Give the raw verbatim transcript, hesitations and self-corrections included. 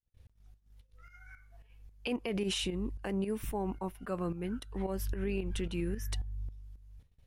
In addition, a new form of government was reintroduced.